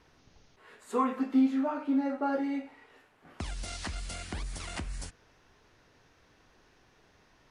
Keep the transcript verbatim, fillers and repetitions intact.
Sorry for D J rocking, everybody.